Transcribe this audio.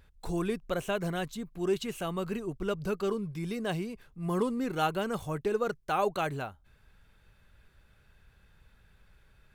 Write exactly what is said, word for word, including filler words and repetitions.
खोलीत प्रसाधनाची पुरेशी सामग्री उपलब्ध करून दिली नाही म्हणून मी रागानं हॉटेलवर ताव काढला.